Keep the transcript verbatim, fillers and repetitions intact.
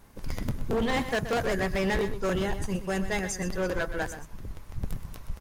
Una estatua de la reina Victoria se encuentra en el centro de la plaza.